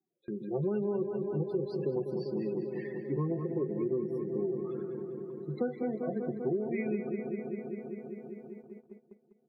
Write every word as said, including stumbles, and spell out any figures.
名前はもちろん知ってますし、いろんなところで見るんですけど、具体的にあれってどういう